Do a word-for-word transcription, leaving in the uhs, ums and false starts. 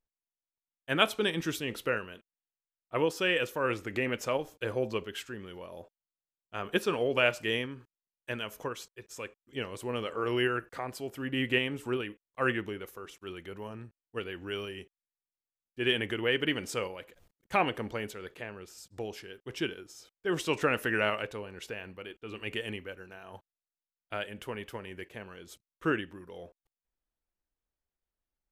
And that's been an interesting experiment. I will say, as far as the game itself, it holds up extremely well. Um, it's an old-ass game, and of course, it's like, you know, it's one of the earlier console three D games, really, arguably the first really good one, where they really did it in a good way. But even so, like, common complaints are the camera's bullshit, which it is. They were still trying to figure it out, I totally understand, but it doesn't make it any better now. Uh, in twenty twenty, the camera is pretty brutal.